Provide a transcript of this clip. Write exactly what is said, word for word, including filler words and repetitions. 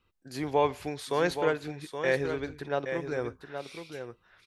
desenvolve funções para é, resolver determinado é, problema. Determinado problema.